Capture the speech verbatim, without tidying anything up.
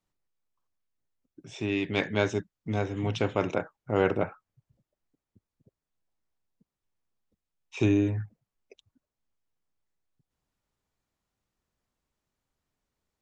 Sí, me, me hace, me hace mucha falta, la verdad. Sí,